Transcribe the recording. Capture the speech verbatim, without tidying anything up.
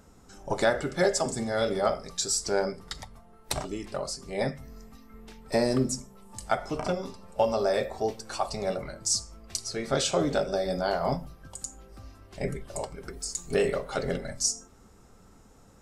Okay, I prepared something earlier. I just um, delete those again. And I put them on a layer called cutting elements. So if I show you that layer now, maybe open a bit. There you go, cutting elements.